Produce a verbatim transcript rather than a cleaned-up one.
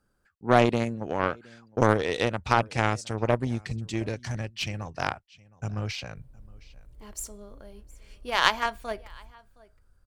writing or or in a podcast or whatever you can do to kind of channel that emotion. Absolutely. Yeah, I have like